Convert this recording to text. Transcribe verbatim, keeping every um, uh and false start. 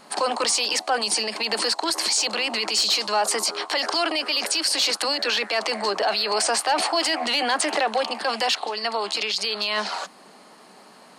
В конкурсе исполнительных видов искусств «Сибры-две тысячи двадцать». Фольклорный коллектив существует уже пятый год, а в его состав входят двенадцать работников дошкольного учреждения.